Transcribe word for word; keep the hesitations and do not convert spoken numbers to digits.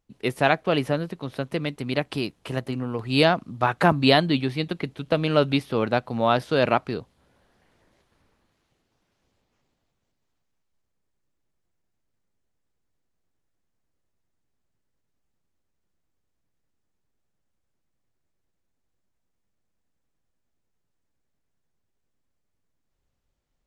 estar actualizándote constantemente. Mira que, que la tecnología va cambiando y yo siento que tú también lo has visto, ¿verdad? Como va esto de rápido.